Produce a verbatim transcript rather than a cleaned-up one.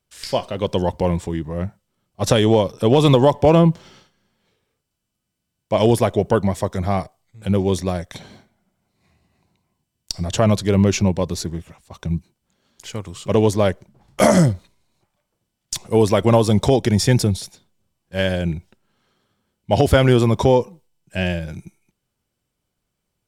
fuck, I got the rock bottom for you, bro. I'll tell you what, it wasn't the rock bottom, but it was like what broke my fucking heart. And it was like, and I try not to get emotional about this, fucking, Shuttles. But it was like, it was like when I was in court getting sentenced, and my whole family was in the court, and